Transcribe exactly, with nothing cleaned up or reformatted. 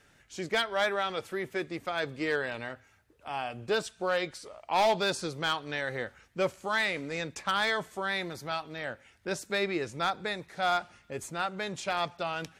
She's got right around a three fifty-five gear in her. Uh, disc brakes, all this is Mountain Air here. The frame, the entire frame is Mountain Air. This baby has not been cut. It's not been chopped on.